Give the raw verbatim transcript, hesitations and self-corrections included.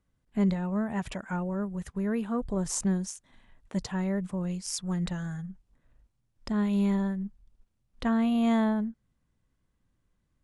And hour after hour, with weary hopelessness, the tired voice went on. Diane, Diane.